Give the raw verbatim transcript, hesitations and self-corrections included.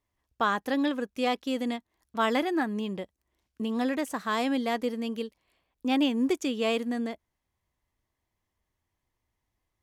പാത്രങ്ങൾ വൃത്തിയാക്കിയതിന് വളരെ നന്ദിണ്ട്. നിങ്ങളുടെ സഹായമില്ലാതിരുന്നെങ്കിൽ ഞാൻ എന്ത് ചെയ്യായിരുന്നെന്ന്